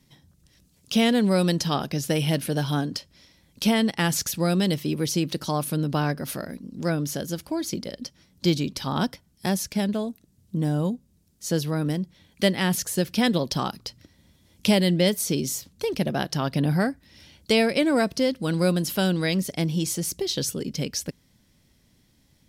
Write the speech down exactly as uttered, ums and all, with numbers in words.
Ken and Roman talk as they head for the hunt. Ken asks Roman if he received a call from the biographer. Rome says, of course he did. Did you talk? asks Kendall. No, says Roman, then asks if Kendall talked. Ken admits he's thinking about talking to her. They are interrupted when Roman's phone rings and he suspiciously takes the